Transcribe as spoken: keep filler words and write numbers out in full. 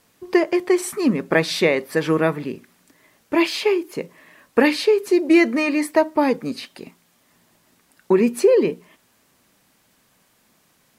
Да это с ними прощаются журавли. Прощайте, прощайте, бедные листопаднички. Улетели?